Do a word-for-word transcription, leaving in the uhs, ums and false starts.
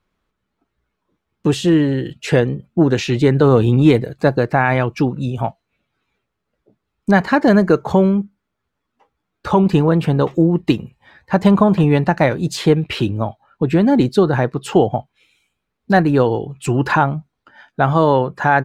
不是全部的时间都有营业的，这个大家要注意齁。那它的那个空通庭温泉的屋顶，它天空庭园大概有一千坪哦，我觉得那里做的还不错齁。那里有竹汤，然后它